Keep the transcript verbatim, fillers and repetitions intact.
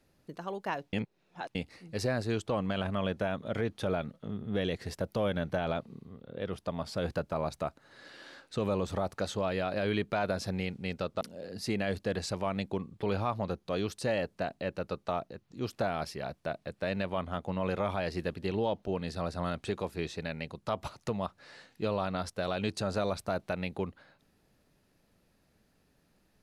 niitä haluaa käyttää. Niin. Ja sehän se just on. Meillähän oli tämä Rytsölän veljeksistä toinen täällä edustamassa yhtä tällaista sovellusratkaisua ja, ja ylipäätänsä niin, niin tota, siinä yhteydessä vaan niin kun tuli hahmotettua just se, että, että, tota, että just tämä asia, että, että ennen vanhaan kun oli rahaa ja siitä piti luopua, niin se oli sellainen psykofyysinen niin kun tapahtuma jollain asteella. Ja nyt se on sellaista, että niin kun